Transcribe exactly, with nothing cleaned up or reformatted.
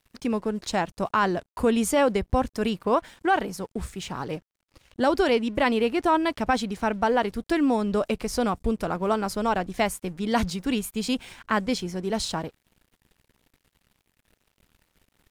L'ultimo concerto al Coliseo de Porto Rico lo ha reso ufficiale. L'autore di brani reggaeton capaci di far ballare tutto il mondo e che sono appunto la colonna sonora di feste e villaggi turistici ha deciso di lasciare